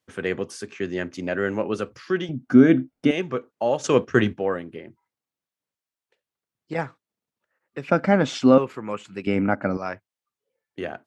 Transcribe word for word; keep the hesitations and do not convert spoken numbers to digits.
able to secure the empty netter in what was a pretty good game, but also a pretty boring game. Yeah. It felt kind of slow for most of the game, not going to lie. Yeah.